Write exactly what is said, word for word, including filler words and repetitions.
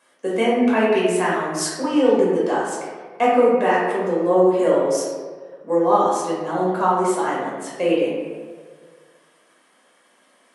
The thin piping sound squealed in the dusk, echoed back from the low hills, were lost in melancholy silence, fading.